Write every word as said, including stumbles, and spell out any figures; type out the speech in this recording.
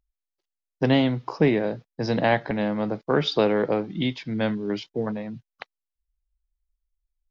The name "Clea" is an acronym of the first letter of each member's forename.